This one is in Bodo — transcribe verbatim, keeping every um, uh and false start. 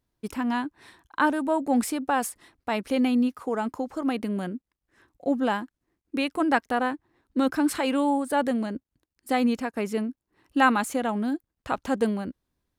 बिथाङा आरोबाव गंसे बास बायफ्लेनायनि खौरांखौ फोरमायदोंमोन, अब्ला बे कन्डाक्टरा मोखां सायर' जादोंमोन, जायनि थाखाय जों लामा सेरावनो थाबथादोंमोन।